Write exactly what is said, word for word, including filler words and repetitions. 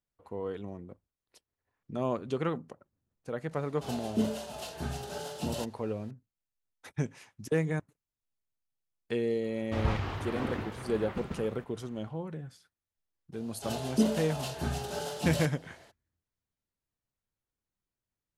loco el mundo. No, yo creo que... pa- ¿Será que pasa algo como, como con Colón? Llegan, eh, quieren recursos de allá porque hay recursos mejores. Les mostramos un espejo.